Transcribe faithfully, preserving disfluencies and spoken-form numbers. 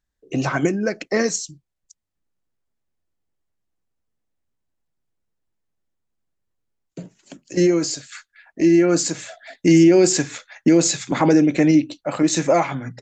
اللي عامل لك اسم. يوسف يوسف يوسف يوسف محمد الميكانيكي، اخو يوسف احمد.